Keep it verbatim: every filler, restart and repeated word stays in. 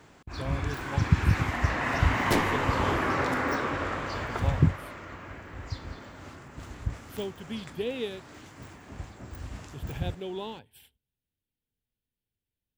So to be dead is to have no life.